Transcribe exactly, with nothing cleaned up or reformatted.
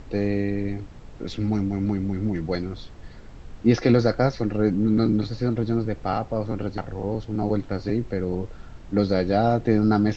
de pues, muy, muy, muy, muy, muy buenos. Y es que los de acá son, re- no, no sé si son rellenos de papa o son rellenos de arroz, una vuelta así, pero los de allá tienen una mezcla